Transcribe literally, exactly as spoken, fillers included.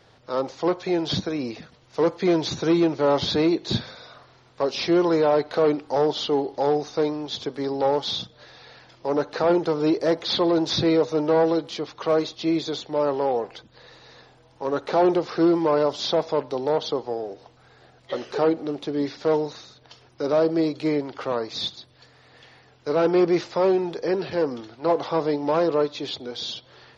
and Philippians three. Philippians three and verse eight. But surely I count also all things to be loss on account of the excellency of the knowledge of Christ Jesus my Lord, on account of whom I have suffered the loss of all, and count them to be filth, that I may gain Christ, that I may be found in him, not having my righteousness,